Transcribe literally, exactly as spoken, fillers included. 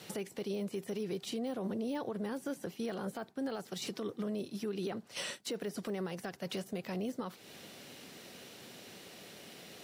experienței țării vecine, România, urmează să fie lansat până la sfârșitul lunii iulie. Ce presupune mai exact acest mecanism?